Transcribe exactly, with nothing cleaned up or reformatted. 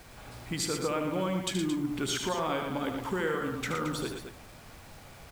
He said that I'm going to describe my prayer in terms that